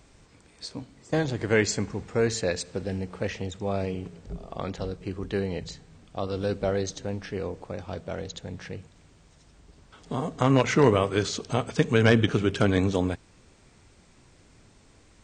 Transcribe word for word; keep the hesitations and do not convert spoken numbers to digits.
Useful. Sounds like a very simple process, but then the question is, why aren't other people doing it? Are there low barriers to entry or quite high barriers to entry? Well, I'm not sure about this. I think maybe because we're turning things on the